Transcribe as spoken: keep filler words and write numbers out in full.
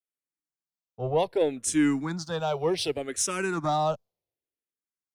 Well, welcome to Wednesday Night Worship. I'm excited about